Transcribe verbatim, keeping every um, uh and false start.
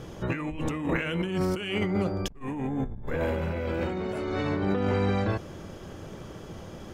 You'll do anything to win.